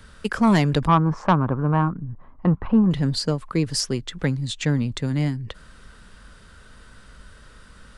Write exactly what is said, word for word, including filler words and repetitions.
He climbed upon the summit of the mountain, and pained himself grievously to bring his journey to an end.